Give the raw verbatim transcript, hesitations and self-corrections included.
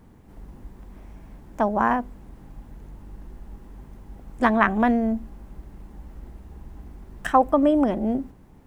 แต่ว่าหลังๆมันเขาก็ไม่เหมือน